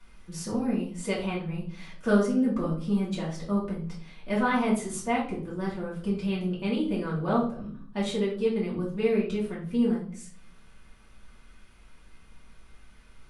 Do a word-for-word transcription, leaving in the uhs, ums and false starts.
"I'm sorry," said Henry, closing the book he had just opened. "If I had suspected the letter of containing anything unwelcome, I should have given it with very different feelings."